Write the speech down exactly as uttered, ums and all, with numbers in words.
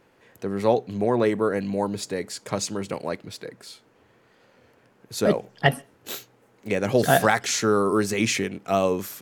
The result, more labor and more mistakes. Customers don't like mistakes. So, I, I, yeah, that whole I, fracturization of